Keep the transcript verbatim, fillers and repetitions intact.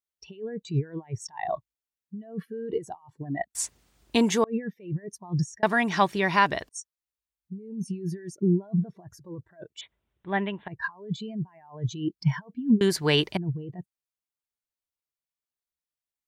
tailored to your lifestyle. No food is off limits. Enjoy your favorites while discovering healthier habits. Noom's users love the flexible approach, blending psychology and biology to help you lose weight in a way that's